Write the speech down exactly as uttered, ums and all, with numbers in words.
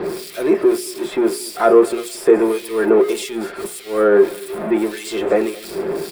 I think it was, she was, I'd also say there, was, there were no issues before the relationship ending.